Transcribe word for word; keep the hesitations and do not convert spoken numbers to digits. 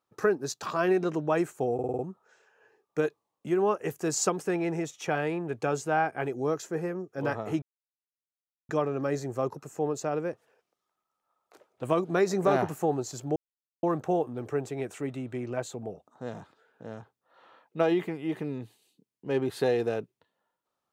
print this tiny little waveform, but you know what? If there's something in his chain that does that and it works for him, and uh-huh. that he got an amazing vocal performance out of it, the vo amazing vocal yeah. performance is more, more important than printing it three D B less or more. Yeah, yeah. No, you can you can maybe say that